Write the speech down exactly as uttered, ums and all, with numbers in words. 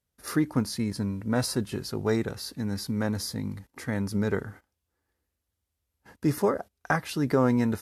frequencies and messages await us in this menacing transmitter. Before actually going into